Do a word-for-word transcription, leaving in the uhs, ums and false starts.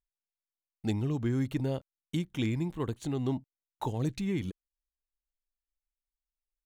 നിങ്ങൾ ഉപയോഗിക്കുന്ന ഈ ക്ലീനിംഗ് പ്രൊഡക്ട്സിനൊന്നും ക്വാളിറ്റിയേ ഇല്ല.